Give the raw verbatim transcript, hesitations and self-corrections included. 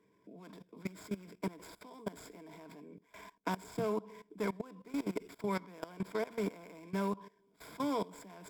would receive in its fullness in heaven. Uh, so there would be for Bill and for every A A no full satisfaction